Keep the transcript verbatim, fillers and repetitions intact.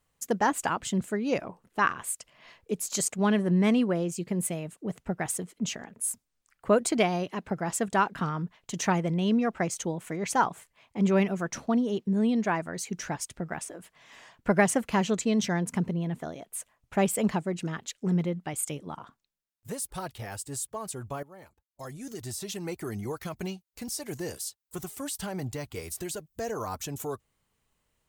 It's the best option for you, fast. It's just one of the many ways you can save with Progressive Insurance. Quote today at progressive dot com to try the Name Your Price tool for yourself and join over twenty-eight million drivers who trust Progressive. Progressive Casualty Insurance Company and Affiliates. Price and coverage match limited by state law. This podcast is sponsored by Ramp. Are you the decision maker in your company? Consider this. For the first time in decades, there's a better option for a